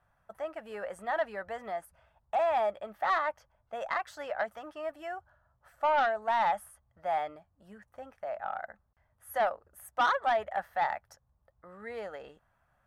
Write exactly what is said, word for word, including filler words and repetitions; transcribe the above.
think of you is none of your business, and in fact, they actually are thinking of you far less than you think they are. So, spotlight effect really